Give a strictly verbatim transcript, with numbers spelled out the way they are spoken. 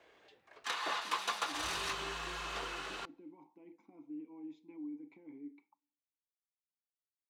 Y dyfodau claddu oes newydd y cerrig.